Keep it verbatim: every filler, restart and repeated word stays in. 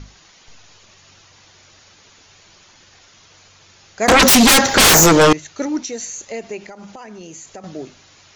Короче, я отказываюсь. Круче с этой компанией, с тобой.